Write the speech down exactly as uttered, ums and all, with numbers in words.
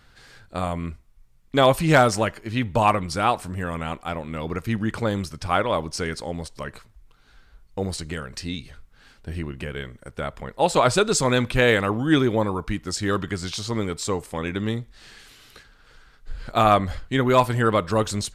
Um, now, if he has, like, if he bottoms out from here on out, I don't know. But if he reclaims the title, I would say it's almost like, almost a guarantee that he would get in at that point. Also, I said this on M K, and I really want to repeat this here because it's just something that's so funny to me. Um, you know, we often hear about drugs and